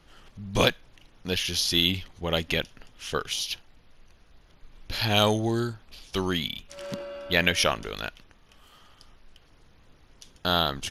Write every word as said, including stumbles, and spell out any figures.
But let's just see what I get first. Power three. Yeah, no shot I'm doing that. Um,